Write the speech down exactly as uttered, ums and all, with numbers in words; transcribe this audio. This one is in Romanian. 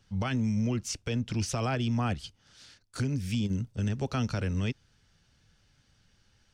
bani mulți pentru salarii mari, când vin, în epoca în care noi